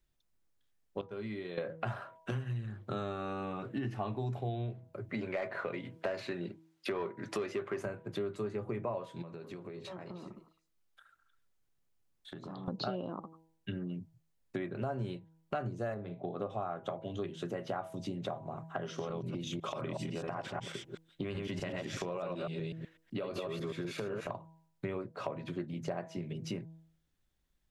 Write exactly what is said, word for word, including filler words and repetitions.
我德语，嗯，日常沟通不应该可以，但是你就做一些 present， 就是做一些汇报什么的，就会差一些。嗯、是这样。这样。嗯，对的。那你那你在美国的话，找工作也是在家附近找吗？还是说你去考虑一些大城市？因为你之前也说了，你要求就是事儿少，没有考虑就是离家近没近。